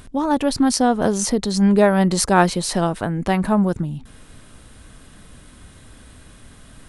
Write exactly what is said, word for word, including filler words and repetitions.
While I dress myself as a citizen, go and disguise yourself and then come with me.